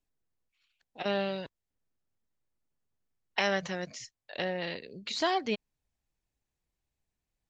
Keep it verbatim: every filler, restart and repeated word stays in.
Ee, evet evet. Ee, güzeldi.